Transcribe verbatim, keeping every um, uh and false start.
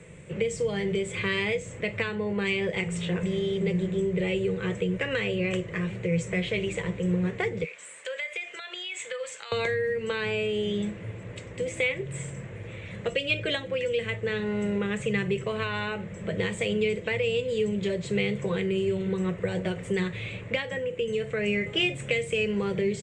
This one, this has the chamomile extract. Di nagiging dry yung ating kamay right after, especially sa ating mga toddlers. So that's it, mommies. Those are my two cents. Opinion ko lang po yung lahat ng mga sinabi ko ha. Nasa inyo pa rin yung judgment kung ano yung mga products na gagamitin nyo for your kids kasi mothers